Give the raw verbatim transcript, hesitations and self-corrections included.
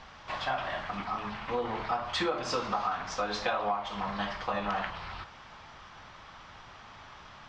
Catch up, man. I'm, I'm a little, I'm two episodes behind, so I just gotta watch them on the next plane ride.